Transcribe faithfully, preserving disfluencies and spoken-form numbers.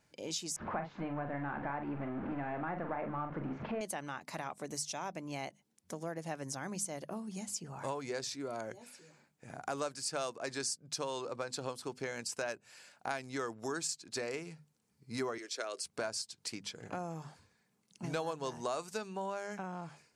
She's questioning whether or not God even, you know, am I the right mom for these kids? I'm not cut out for this job. And yet the Lord of Heaven's army said, oh, yes, you are. Oh, yes, you are. Yes, you are. Yeah, I love to tell, I just told a bunch of homeschool parents that on your worst day, you are your child's best teacher. Oh, I no one will that. love them more. Oh.